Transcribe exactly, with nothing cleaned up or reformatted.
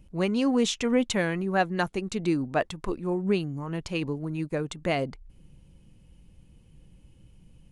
When you wish to return, you have nothing to do but to put your ring on a table when you go to bed.